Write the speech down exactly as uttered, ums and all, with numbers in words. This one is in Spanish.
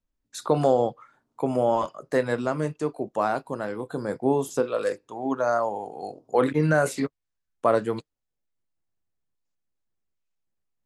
Es como como tener la mente ocupada con algo que me guste, la lectura o o o el gimnasio, para yo